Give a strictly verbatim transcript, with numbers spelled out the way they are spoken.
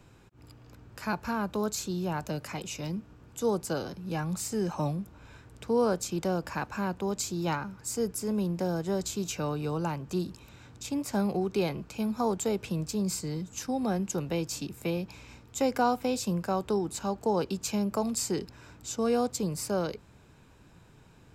卡帕多奇亚的凯旋，作者杨世宏。土耳其的卡帕多奇亚是知名的热气球游览地。清晨五点，天候最平静时，出门准备起飞，最高飞行高度超过一千公尺，所有景色